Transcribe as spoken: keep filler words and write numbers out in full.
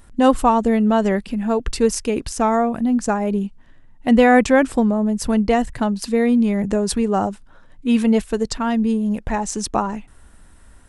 No father and mother can hope to escape sorrow and anxiety, and there are dreadful moments when death comes very near those we love, even if for the time being it passes by.